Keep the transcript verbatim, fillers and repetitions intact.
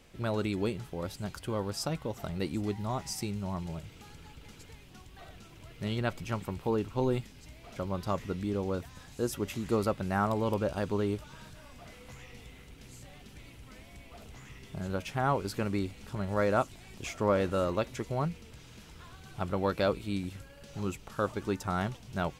Melody waiting for us next to a recycle thing that you would not see normally. Then you're gonna have to jump from pulley to pulley, jump on top of the beetle with this, which he goes up and down a little bit, I believe. And the Chao is gonna be coming right up, destroy the electric one. Happened to work out, he was perfectly timed. Now,